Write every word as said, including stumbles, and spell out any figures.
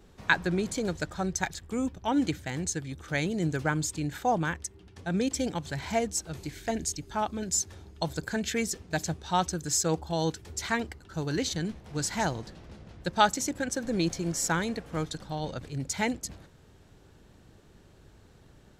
At the meeting of the Contact Group on Defence of Ukraine in the Ramstein format, a meeting of the heads of defence departments of the countries that are part of the so-called Tank Coalition was held. The participants of the meeting signed a protocol of intent